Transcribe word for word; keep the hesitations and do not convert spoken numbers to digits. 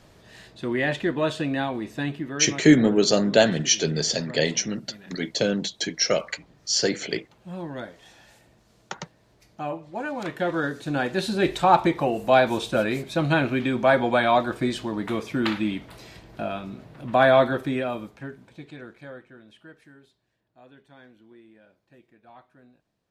So we ask your blessing now. We thank you very much. Chikuma was undamaged in this engagement and returned to Truk safely. All right. Uh, what I want to cover tonight, this is a topical Bible study. Sometimes we do Bible biographies where we go through the um, biography of a particular character in the Scriptures. Other times we uh, take a doctrine